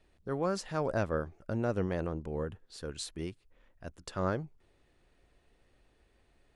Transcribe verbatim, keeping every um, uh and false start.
There was, however, another man on board, so to speak, at the time.